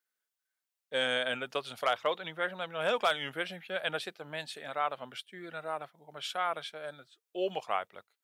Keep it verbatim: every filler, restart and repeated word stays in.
Uh, en dat is een vrij groot universum. Dan heb je nog een heel klein universumtje. En daar zitten mensen in raden van bestuur en raden van commissarissen. En het is onbegrijpelijk.